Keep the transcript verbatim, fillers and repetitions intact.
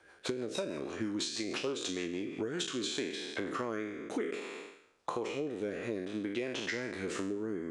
So Nathaniel, who was sitting close to Mimi, rose to his feet, and crying, "Quick!" caught hold of her hand and began to drag her from the room.